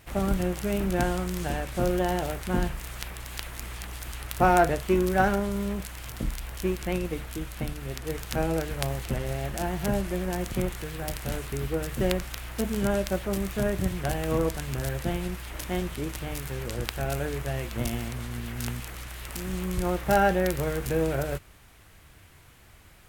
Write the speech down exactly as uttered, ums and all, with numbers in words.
Gonna bring round, I pull out my father too long. She painted, she painted with colors all glad. I hugged her, I kissed her, I thought she was dead. Sitting like a full surgeon, I opened her veins, and she came to her colors again. Mm, oh, Father, we're good.